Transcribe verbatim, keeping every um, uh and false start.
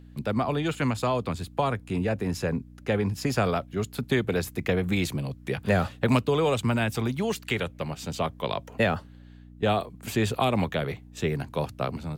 Mä olin just viemässä auton siis parkkiin, jätin sen, kävin sisällä, just se tyypillisesti kävin viisi minuuttia. Ja, ja kun mä tulin ulos, mä näin, että se oli just kirjoittamassa sen sakkolapun. Ja, ja siis Armo kävi siinä kohtaa, kun mä sanoin,